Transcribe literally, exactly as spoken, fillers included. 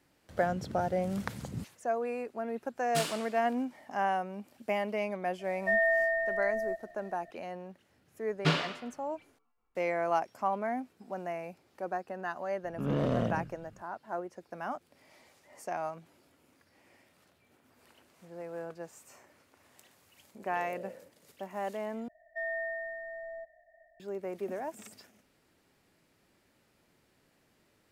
Brown spotting. So we, when we put the, when we're done um, banding and measuring the birds, we put them back in through the entrance hole. They are a lot calmer when they go back in that way than if we put them back in the top, how we took them out. So usually we'll just guide the head in. Usually they do the rest.